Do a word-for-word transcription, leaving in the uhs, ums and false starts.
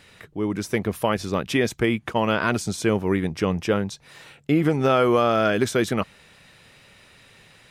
We will just think of fighters like G S P, Conor, Anderson Silva, or even John Jones. Even though uh, it looks like he's going to